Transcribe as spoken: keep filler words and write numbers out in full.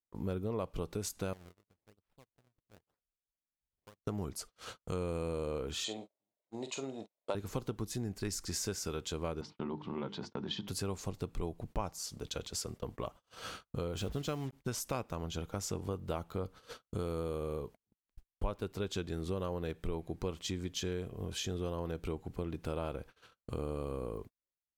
mergând la proteste, am foarte mulți. Uh, și niciun, adică foarte puțini dintre ei scriseseră ceva despre lucrurile acestea, deși toți erau foarte preocupați de ceea ce se întâmpla. Uh, și atunci am testat, am încercat să văd dacă uh, poate trece din zona unei preocupări civice și în zona unei preocupări literare. Uh,